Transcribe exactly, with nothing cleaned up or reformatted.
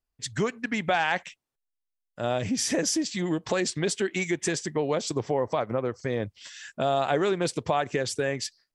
It's good to be back. Uh, he says, since you replaced Mister Egotistical west of the four oh five, another fan. Uh, I really missed the podcast. Thanks.